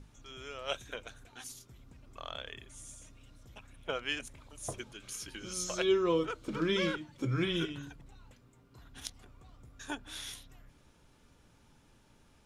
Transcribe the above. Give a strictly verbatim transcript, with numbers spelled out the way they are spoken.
Nice. Have you considered suicide? Zero, three, three.